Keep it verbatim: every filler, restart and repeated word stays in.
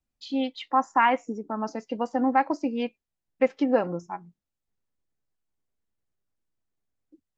te, te passar essas informações que você não vai conseguir pesquisando, sabe?